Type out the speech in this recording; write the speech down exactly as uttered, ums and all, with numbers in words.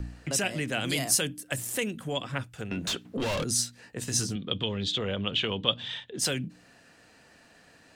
Exactly that. I mean, yeah. so I think what happened was, if this isn't a boring story, I'm not sure, but so